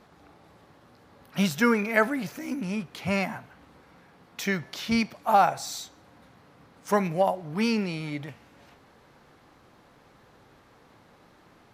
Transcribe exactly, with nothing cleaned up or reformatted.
He's doing everything he can to keep us from what we need